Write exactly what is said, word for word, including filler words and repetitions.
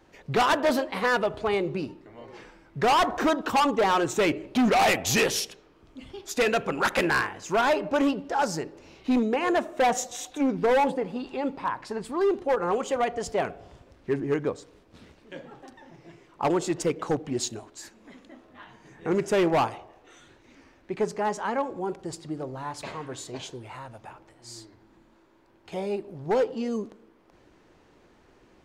God doesn't have a plan B. God could come down and say, dude, I exist. Stand up and recognize, right? But he doesn't. He manifests through those that he impacts. And it's really important. I want you to write this down. Here, here it goes. I want you to take copious notes. And let me tell you why. Because, guys, I don't want this to be the last conversation we have about this. Okay? What you